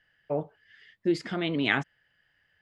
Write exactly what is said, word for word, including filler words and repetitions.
who's coming to me asking